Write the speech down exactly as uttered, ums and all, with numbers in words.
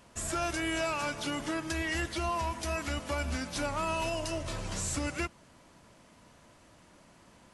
सरिया जुगनी जोगन बन जाऊं सुर